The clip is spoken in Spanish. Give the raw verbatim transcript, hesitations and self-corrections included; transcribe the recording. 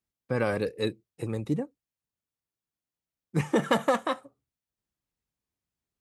Pero a ver, ¿es es mentira?